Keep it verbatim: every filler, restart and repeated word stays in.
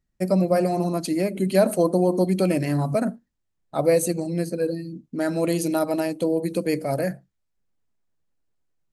का mobile on होना चाहिए, क्योंकि यार फोटो वोटो भी तो लेने हैं वहां पर। अब ऐसे घूमने चले रहे हैं, मेमोरीज ना बनाए तो वो भी तो बेकार है।